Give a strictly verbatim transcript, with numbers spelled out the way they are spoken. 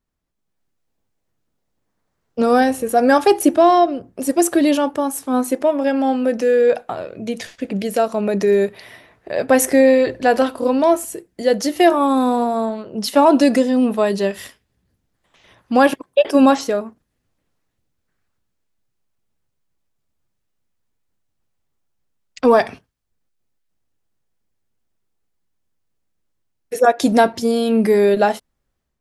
Ouais, c'est ça. Mais en fait, c'est pas, c'est pas ce que les gens pensent. Enfin, c'est pas vraiment en mode euh, des trucs bizarres en mode euh, euh, parce que la dark romance, il y a différents différents degrés, on va dire. Moi, je m'arrête au mafia. Ouais, c'est ça, kidnapping, euh, la